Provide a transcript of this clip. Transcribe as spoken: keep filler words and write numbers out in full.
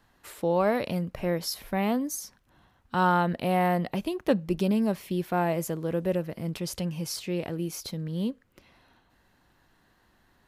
four in Paris, France. Um, and I think the beginning of FIFA is a little bit of an interesting history, at least to me.